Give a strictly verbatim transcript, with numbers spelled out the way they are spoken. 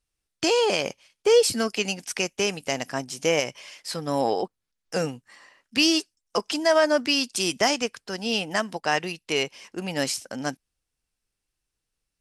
で、で、シュノーケリングつけて、みたいな感じで、その、うん、ビー沖縄のビーチ、ダイレクトに何歩か歩いて、海のし、な